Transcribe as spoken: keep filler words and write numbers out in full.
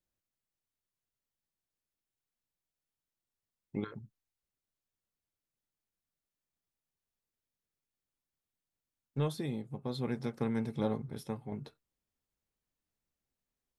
لا. No, sí, papás ahorita actualmente, claro, que están juntos.